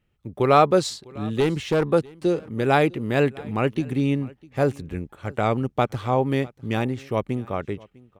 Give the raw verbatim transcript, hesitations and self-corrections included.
گُلابس لیٚنٛبۍ شربت تہٕ مٮ۪لایٹ millet multi گرٛین health drink ہٹاونہٕ پتہٕ ہاو مےٚ میانہِ شاپنگ کارٹٕچ